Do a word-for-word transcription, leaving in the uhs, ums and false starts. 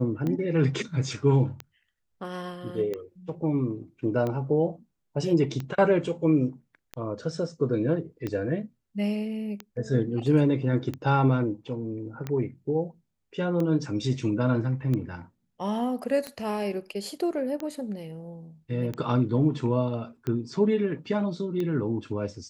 좀 한계를 느껴가지고 아, 이제 조금 중단하고 사실 이제 기타를 조금 어, 쳤었거든요 예전에. 네. 그래서 요즘에는 그냥 기타만 좀 하고 있고 피아노는 잠시 중단한 상태입니다. 아, 그래도 다 이렇게 시도를 해보셨네요. 네. 예, 그, 아니 너무 좋아 그 소리를 피아노 소리를 너무 좋아했었어요.